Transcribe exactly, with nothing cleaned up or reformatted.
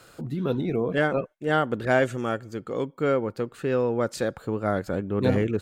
Op die manier hoor. Ja, ja. ja bedrijven maken natuurlijk ook, uh, wordt ook veel WhatsApp gebruikt eigenlijk door ja. de hele